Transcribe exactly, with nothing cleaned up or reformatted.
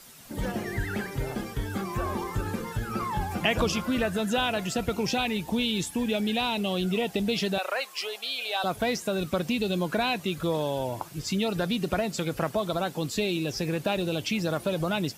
Eccoci qui la Zanzara, Giuseppe Cruciani qui in studio a Milano, in diretta invece da Reggio Emilia alla festa del Partito Democratico. Il signor David Parenzo che fra poco avrà con sé il segretario della C I S A Raffaele Bonanni.